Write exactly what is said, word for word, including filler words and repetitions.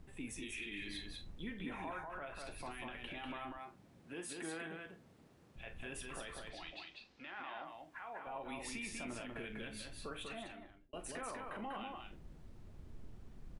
these issues, you'd be hard-pressed to find a camera this good at this price point. Now, how about we see some of that goodness firsthand? Let's go, come on.